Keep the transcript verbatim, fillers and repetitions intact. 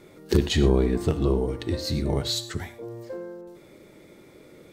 The joy of the Lord is your strength.